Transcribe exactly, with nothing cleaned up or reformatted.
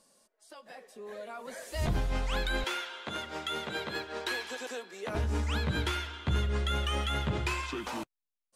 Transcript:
So back to what I was saying. Could, could, could be us.